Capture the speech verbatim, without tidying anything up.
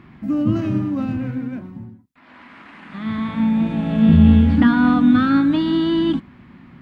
the lure. I saw Mommy